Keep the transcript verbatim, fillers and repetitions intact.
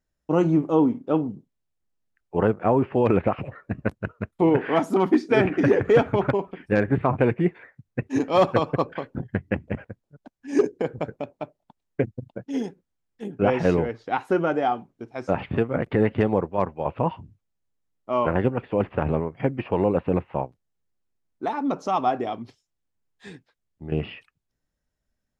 قريب قوي قوي. قريب قوي، فوق ولا تحت؟ فوق بس ما فيش تاني. هي فوق. يعني تسعة وثلاثين. اه. لا ماشي حلو. ماشي، احسبها دي يا عم تتحسب. احسبها كده كام، أربعة أربعة صح؟ انا اه. هجيب لك سؤال سهل، انا ما بحبش والله الاسئله الصعبه. لا يا عم تصعب عادي يا عم. ماشي.